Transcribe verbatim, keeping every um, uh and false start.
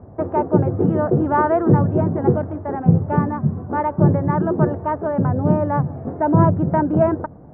que ha cometido, y va a haber una audiencia en la Corte Interamericana para condenarlo por el caso de Manuela. Estamos aquí también